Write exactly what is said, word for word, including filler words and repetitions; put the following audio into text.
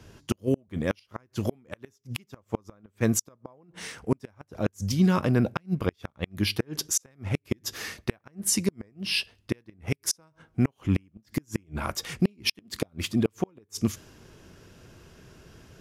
Drogen, er schreit rum, er lässt Gitter vor seine Fenster bauen und er hat als Diener einen Einbrecher eingestellt, Sam Hackett, der einzige Mensch, der den Hexer noch lebend gesehen hat. Nee, stimmt gar nicht. In der vorletzten